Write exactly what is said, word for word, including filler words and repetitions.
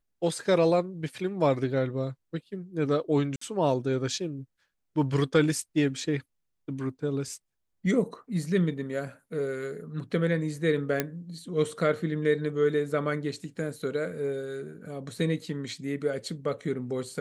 Oscar alan bir film vardı galiba. Bakayım, ya da oyuncusu mu aldı ya da şey mi? Bu Brutalist diye bir şey. The Brutalist. Yok, izlemedim ya. Ee, muhtemelen izlerim ben. Oscar filmlerini böyle zaman geçtikten sonra e, ha, bu sene kimmiş diye bir açıp bakıyorum boş